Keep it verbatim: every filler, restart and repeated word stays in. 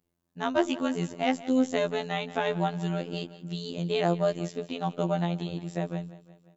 Number sequence is S two seven nine five one zero eight V and date of birth is fifteenth October nineteen eighty-seven.